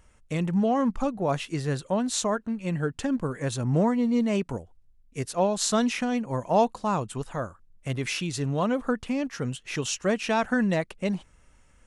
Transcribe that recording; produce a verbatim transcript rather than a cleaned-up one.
And Marm Pugwash is as uncertain in her temper as a morning in April. It's all sunshine or all clouds with her, and if she's in one of her tantrums, she'll stretch out her neck and